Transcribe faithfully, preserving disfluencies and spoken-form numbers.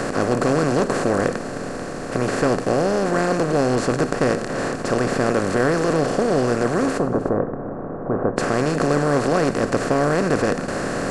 I will go and look for it. And he felt all round the walls of the pit till he found a very little hole in the roof of the pit, with a tiny glimmer of light at the far end of it.